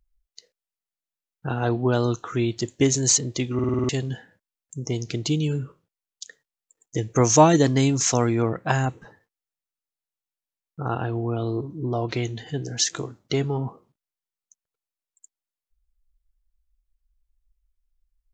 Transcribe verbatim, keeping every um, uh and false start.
I will create a business integration, then continue, then provide a name for your app. I will log in underscore demo.